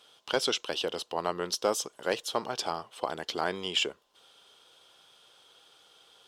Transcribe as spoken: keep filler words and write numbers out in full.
Pressesprecher des Bonner Münsters rechts vom Altar vor einer kleinen Nische.